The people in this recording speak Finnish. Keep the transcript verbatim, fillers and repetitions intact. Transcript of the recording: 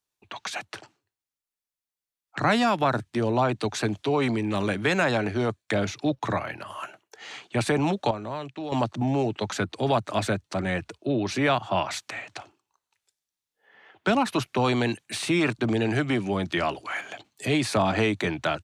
Rajavartiolaitoksen toiminnalle Venäjän hyökkäys Ukrainaan ja sen mukanaan tuomat muutokset ovat asettaneet uusia haasteita. Pelastustoimen siirtyminen hyvinvointialueelle ei saa heikentää